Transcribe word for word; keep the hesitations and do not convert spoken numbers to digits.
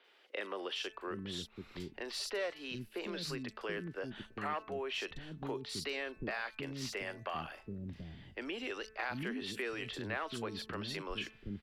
and militia groups. Instead, he famously declared that the Proud Boys should, quote, stand back and stand by. Immediately after his failure to denounce white supremacy militia